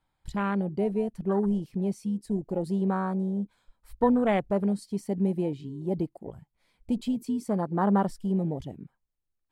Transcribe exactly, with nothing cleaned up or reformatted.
Přáno devět dlouhých měsíců k rozjímání v ponuré pevnosti sedmi věží Jedikule, tyčící se nad Marmarským mořem.